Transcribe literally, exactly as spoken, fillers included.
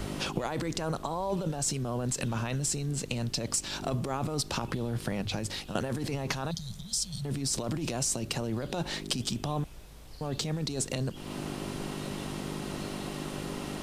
where I break down all the messy moments and behind-the-scenes antics of Bravo's popular franchise. And on Everything Iconic, I also interview celebrity guests like Kelly Ripa, Keke Palmer, Cameron Diaz, and